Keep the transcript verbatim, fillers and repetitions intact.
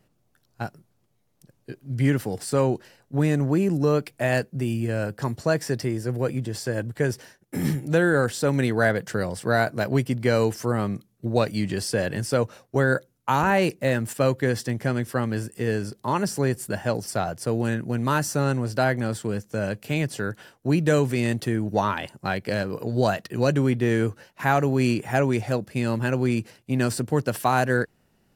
Uh, beautiful. So when we look at the uh, complexities of what you just said, because there are so many rabbit trails, right, that we could go from what you just said. And so where I am focused and coming from is, is honestly, it's the health side. So when, when my son was diagnosed with uh, cancer, we dove into why, like uh, what, what do we do? How do we, how do we help him? How do we, you know, support the fighter?